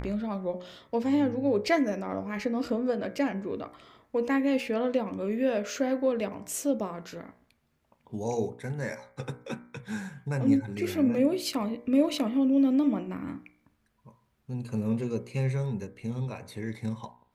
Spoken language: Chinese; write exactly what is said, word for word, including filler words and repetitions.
冰上的时候，我发现如果我站在那儿的话是能很稳的站住的。我大概学了两个月，摔过两次吧，只。哇哦，真的呀？那你嗯，很厉害，就是没那有想没有想象中的那么难。那你可能这个天生你的平衡感其实挺好。